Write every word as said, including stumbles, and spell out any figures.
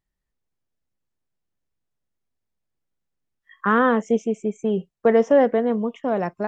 Ah, sí, sí, sí, sí. Pero eso depende mucho de la clase.